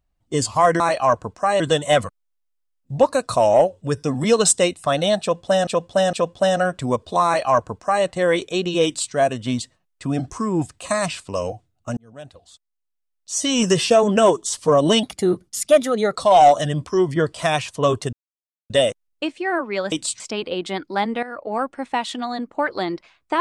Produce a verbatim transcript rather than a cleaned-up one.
is harder by our proprietor than ever. Book a call with the Real Estate Financial Planner to apply our proprietary eighty-eight strategies to improve cash flow on your rentals. See the show notes for a link to schedule your call and improve your cash flow today. If you're a real estate agent, lender, or professional in Portland, that